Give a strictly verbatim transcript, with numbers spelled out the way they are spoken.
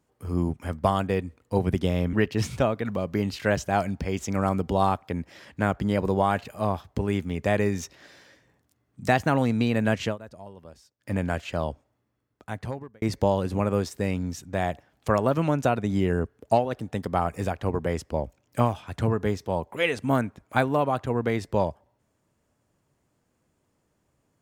who have bonded over the game. Rich is talking about being stressed out and pacing around the block and not being able to watch. Oh, believe me, that is, that's not only me in a nutshell, that's all of us in a nutshell. October baseball is one of those things that for eleven months out of the year, all I can think about is October baseball. Oh, October baseball, greatest month. I love October baseball.